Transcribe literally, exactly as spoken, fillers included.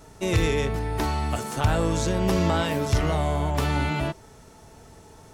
a thousand miles long.